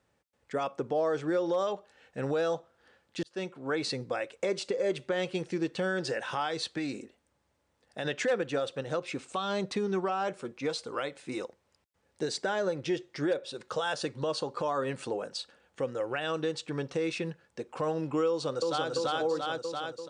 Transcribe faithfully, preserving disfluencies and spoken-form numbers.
Drop the bars real low, and well, just think racing bike, edge-to-edge banking through the turns at high speed. And the trim adjustment helps you fine-tune the ride for just the right feel. The styling just drips of classic muscle car influence, from the round instrumentation, the chrome grills on the sides,